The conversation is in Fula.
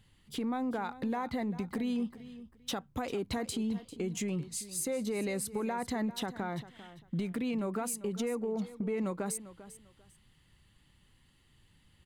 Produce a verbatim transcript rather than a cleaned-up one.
kimanga latan degree cappa e tati e juin, sai je les bo latan chaka degree nogas e jego be nogas